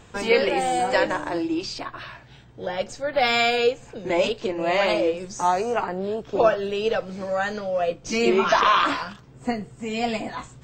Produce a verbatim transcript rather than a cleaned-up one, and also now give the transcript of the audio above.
Dear Lisa, Alicia. Legs for days, making waves. آقای ایرانی که پلیدم runaway diva. Sincerely,